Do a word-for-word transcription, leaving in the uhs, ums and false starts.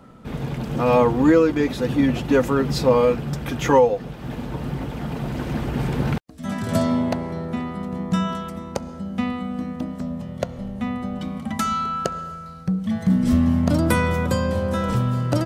uh, really makes a huge difference on control.